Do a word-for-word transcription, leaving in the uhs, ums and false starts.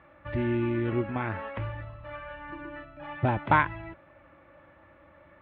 di rumah bapak